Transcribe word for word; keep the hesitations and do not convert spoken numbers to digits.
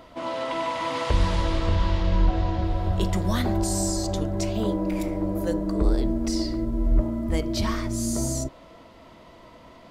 It wants to take the good, the just,